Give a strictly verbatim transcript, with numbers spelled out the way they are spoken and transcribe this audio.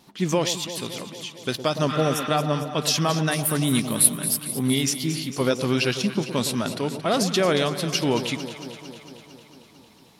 wątpliwości, co zrobić. Bezpłatną pomoc prawną otrzymamy na infolinii konsumenckiej u miejskich i powiatowych rzeczników konsumentów oraz działającym przy U O K I K U.